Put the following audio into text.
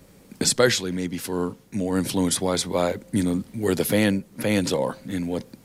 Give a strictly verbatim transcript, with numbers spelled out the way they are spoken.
especially maybe for more influence-wise by, you know, where the fan fans are and what